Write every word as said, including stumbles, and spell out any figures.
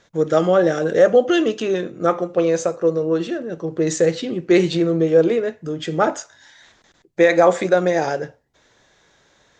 Vou dar uma olhada. É bom pra mim que não acompanhei essa cronologia, né? Acompanhei certinho, me perdi no meio ali, né? Do Ultimato. Pegar o fim da meada.